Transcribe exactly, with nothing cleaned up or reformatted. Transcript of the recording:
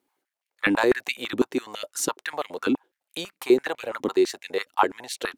രണ്ടായിരത്തി ഇരുപത്തിയൊന്ന് സെപ്റ്റംബർ മുതൽ ഈ കേന്ദ്രഭരണ പ്രദേശത്തിന്റെ അഡ്മിനിസ്ട്രേറ്റർ